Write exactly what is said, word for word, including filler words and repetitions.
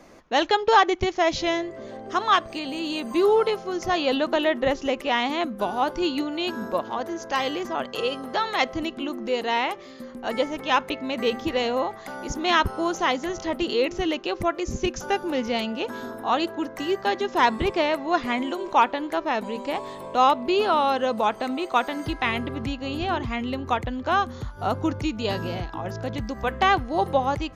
Welcome to Aditya fashion. हम आपके लिए ये ब्यूटीफुल सा येलो कलर ड्रेस लेके आए हैं। बहुत ही यूनिक, बहुत ही स्टाइलिश और एकदम एथनिक लुक दे रहा है। जैसे कि आप पिक में देख ही रहे हो, इसमें आपको साइजेस अड़तीस से लेके छियालीस तक मिल जाएंगे। और ये कुर्ती का जो फैब्रिक है वो हैंडलूम कॉटन का फैब्रिक है। टॉप भी और बॉटम भी कॉटन की पैंट भी दी गई है और हैंडलूम कॉटन का कुर्ती दिया गया है। और इसका जो दुपट्टा है वो बहुत ही